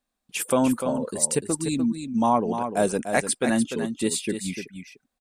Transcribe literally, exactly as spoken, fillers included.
Each phone call is typically modeled as an exponential distribution.